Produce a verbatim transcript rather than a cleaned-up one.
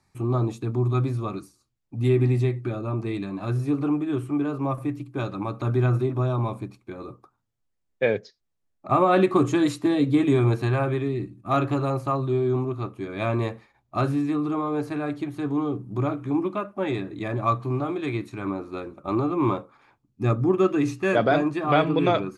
lan işte burada biz varız diyebilecek bir adam değil. Yani Aziz Yıldırım biliyorsun biraz mafyatik bir adam. Hatta biraz değil bayağı mafyatik bir adam. Evet. Ama Ali Koç'a işte geliyor mesela biri arkadan sallıyor yumruk atıyor. Yani Aziz Yıldırım'a mesela kimse bunu bırak yumruk atmayı yani aklından bile geçiremezler. Anladın mı? Ya burada da Ya işte ben bence ben ayrılıyor buna biraz.